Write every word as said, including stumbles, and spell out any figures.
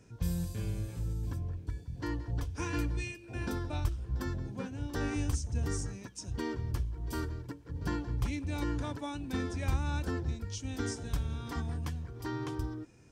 I remember when I used to sit in the government yard in Trenchtown.